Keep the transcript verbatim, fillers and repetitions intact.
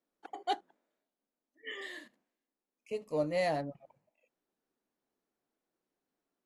結構ね、あの、